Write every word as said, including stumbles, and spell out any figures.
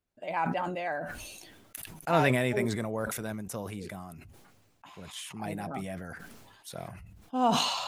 they have down there. I don't think anything's going to work for them until he's gone, which might not be ever. So, oh,